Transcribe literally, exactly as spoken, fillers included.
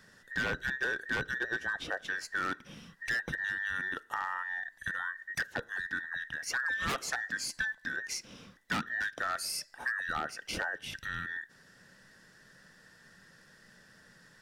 Legendary, Legendary such as good Dead Communion, um, you know, definitely didn't read this. I love some distinct lyrics that make us who we are as a church, and